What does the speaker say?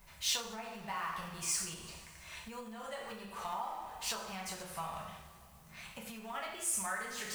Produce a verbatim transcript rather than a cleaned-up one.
She'll write you back and be sweet. You'll know that when you call, she'll answer the phone. If you want to be smart and strategic,